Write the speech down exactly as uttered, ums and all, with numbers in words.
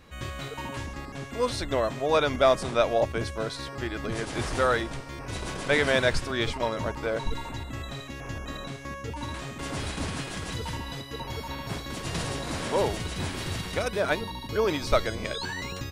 We'll just ignore him. We'll let him bounce into that wall face first repeatedly. It's, it's very Mega Man X three-ish moment right there. Whoa. God damn, I really need to stop getting hit.